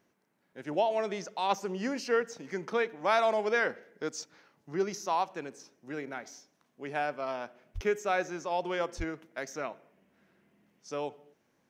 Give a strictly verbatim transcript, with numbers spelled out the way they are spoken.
If you want one of these awesome Yoon shirts, you can click right on over there. It's really soft and it's really nice. We have uh, kid sizes all the way up to X L. So